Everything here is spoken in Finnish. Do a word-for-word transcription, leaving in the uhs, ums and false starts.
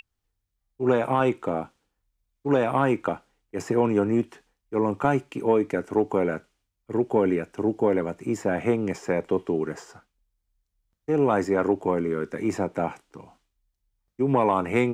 Tulee aikaa, tulee aika, ja se on jo nyt, jolloin kaikki oikeat rukoilijat, rukoilijat rukoilevat Isää hengessä ja totuudessa. Sellaisia rukoilijoita Isä tahtoo. Jumala on henki,